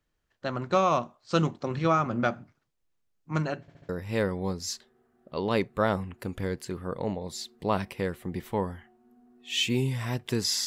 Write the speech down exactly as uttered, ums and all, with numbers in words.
แต่มันก็สนุกตรงที่ว่าเหมือนแบบมัน Her hair was a light brown compared to her almost black hair from before. She had this